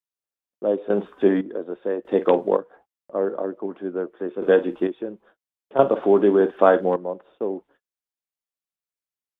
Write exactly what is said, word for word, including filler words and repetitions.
license to, as I say, take up work or, or go to their place of education, can't afford to wait five more months. So